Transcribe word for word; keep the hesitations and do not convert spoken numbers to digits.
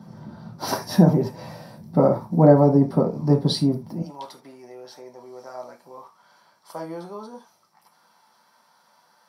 But whatever they put, they perceived emo to be, they were saying that we were that like, well, five years ago, was it?